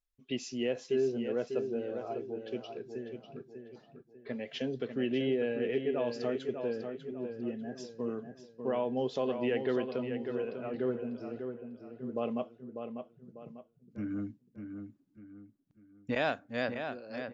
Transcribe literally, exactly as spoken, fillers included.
P C Ss and the rest of the high voltage, let's say, connections. But really, uh, it, it all starts with the, with the D N S for for almost all of the algorithm, algorithms, algorithms, from the bottom up, from the bottom up, from the bottom up. Mm-hmm. Mm-hmm. Mm-hmm. Yeah, yeah, yeah, yeah.